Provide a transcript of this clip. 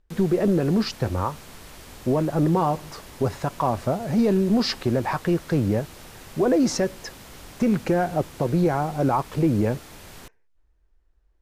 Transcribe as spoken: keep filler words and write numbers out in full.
بأن المجتمع والأنماط والثقافة هي المشكلة الحقيقية وليست تلك الطبيعة العقلية